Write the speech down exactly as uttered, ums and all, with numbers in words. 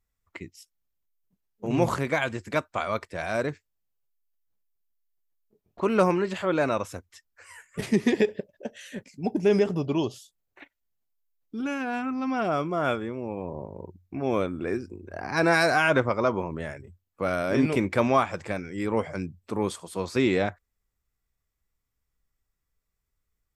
كيدز ومخي قاعد يتقطع وقتها عارف كلهم نجحوا ولا أنا رسبت ممكن لهم ياخدوا دروس لا والله ما ما في مو مو أنا أعرف أغلبهم يعني فيمكن كم واحد كان يروح عند دروس خصوصية